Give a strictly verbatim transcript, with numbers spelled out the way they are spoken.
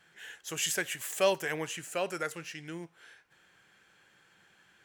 So she said she felt it, and when she felt it, that's when she knew